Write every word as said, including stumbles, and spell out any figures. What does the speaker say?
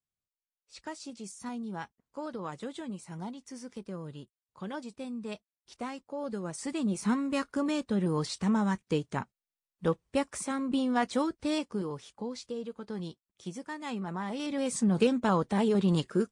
しかし実際には高度は徐々に下がり続けており、この時点で機体高度はすでにさんびゃくメートルを下回っていた。ろっぴゃくさん便は超低空を飛行していることに気づかないまま エーエルエス の電波を頼りに空